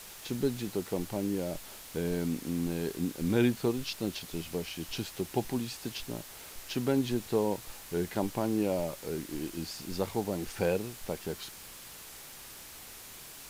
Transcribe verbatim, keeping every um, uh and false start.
Czy będzie to kampania merytoryczna, czy też właśnie czysto populistyczna, czy będzie to kampania zachowań fair, tak jak